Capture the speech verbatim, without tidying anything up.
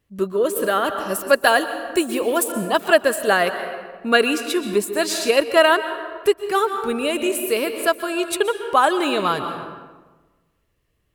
بہٕ گوس راتھ ہسپتال تہٕ یہ اوس نفرتس لایق۔ مریض چھ بستر شییر کران تہٕ کانٛہہ بنیٲدی صحت صفٲیی چھنہٕ پالنہٕ یوان۔